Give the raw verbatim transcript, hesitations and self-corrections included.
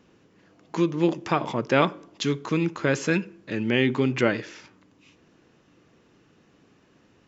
Goodwood Park Hotel Joo Koon Crescent and Marigold Drive